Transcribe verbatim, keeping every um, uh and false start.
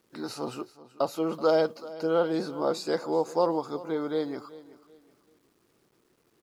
осуждает терроризм во всех его формах и проявлениях.